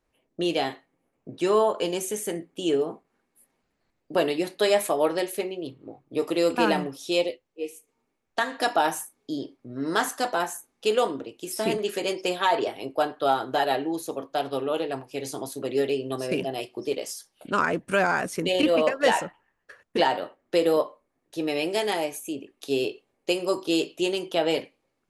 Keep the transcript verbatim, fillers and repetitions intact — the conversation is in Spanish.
Mira, yo en ese sentido, bueno, yo estoy a favor del feminismo. Yo creo que la Ah, mujer es tan capaz y más capaz que el hombre, quizás en sí, diferentes áreas, en cuanto a dar a luz, soportar dolores, las mujeres somos superiores y no me sí. vengan a discutir eso. No, hay pruebas científicas Pero, de claro, eso. claro, pero que me vengan a decir que tengo que, tienen que haber